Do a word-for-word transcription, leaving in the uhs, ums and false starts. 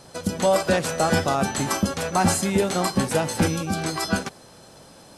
modesta parte, mas se eu não desafinho,